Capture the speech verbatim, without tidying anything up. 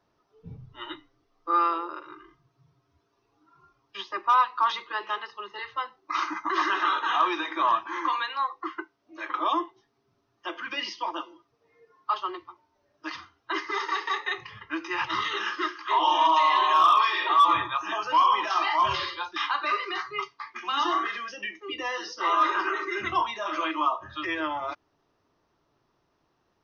Mmh. Euh... Je sais pas, quand j'ai plus internet sur le téléphone. Ah oui, d'accord. Comme maintenant. D'accord. Ta plus belle histoire d'amour? Ah, j'en ai pas. Le théâtre. Oh, ah oui, ah oui, merci. Oh, vous êtes formidable. Oh, merci. Ah bah oui, merci. Wow. Mais vous êtes d'une finesse. Vous êtes formidable, Jean-Edouard. Et euh...